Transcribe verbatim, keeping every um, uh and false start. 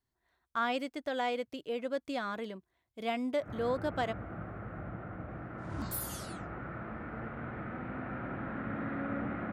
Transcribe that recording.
ആയിരത്തിതൊള്ളായിരത്തിഎഴുപത്തിആറിലും രണ്ട് ലോക പര